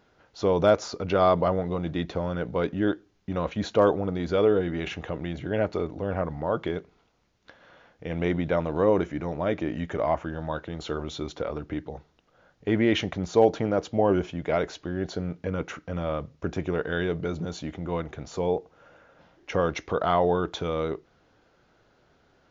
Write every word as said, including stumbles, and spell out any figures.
So that's a job. I won't go into detail on it, but you're, you know, if you start one of these other aviation companies, you're going to have to learn how to market. And maybe down the road, if you don't like it, you could offer your marketing services to other people. Aviation consulting, that's more of if you got experience in, in, a, in a particular area of business, you can go and consult, charge per hour to